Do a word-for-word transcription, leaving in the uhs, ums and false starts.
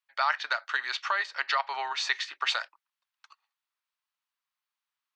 back to that previous price, a drop of over sixty percent.